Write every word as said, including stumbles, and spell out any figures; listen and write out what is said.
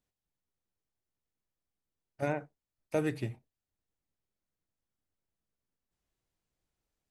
Ha, tabii ki.